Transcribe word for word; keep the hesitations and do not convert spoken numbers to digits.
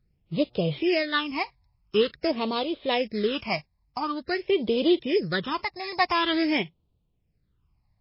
ये कैसी एयरलाइन है? एक तो हमारी फ्लाइट लेट है और ऊपर से देरी की वजह तक नहीं बता रहे हैं।